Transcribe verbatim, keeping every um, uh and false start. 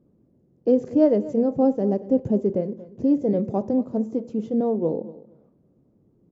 it is clear that Singapore's elected President plays an important constitutional role